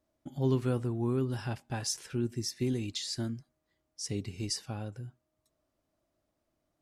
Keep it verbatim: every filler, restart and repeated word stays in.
"All over the world have passed through this village, son," said his father.